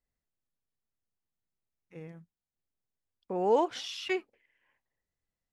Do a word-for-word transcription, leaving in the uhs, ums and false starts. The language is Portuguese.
É. Oxi!